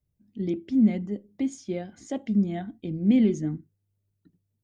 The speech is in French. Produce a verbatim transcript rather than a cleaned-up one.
Les pinèdes, pessières, sapinières et mélèzins.